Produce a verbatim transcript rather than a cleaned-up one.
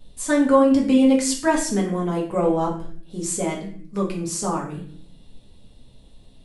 "I'm going to be an expressman when I grow up," he said, looking sorry.